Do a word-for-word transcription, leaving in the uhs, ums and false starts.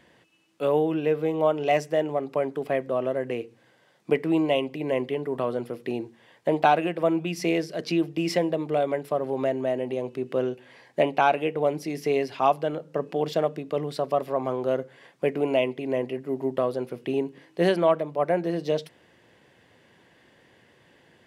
who living on less than one point two five dollar a day between nineteen ninety and two thousand fifteen. Then target one B says achieve decent employment for women, men and young people. Then target one C says half the proportion of people who suffer from hunger between nineteen ninety to two thousand fifteen. This is not important. This is just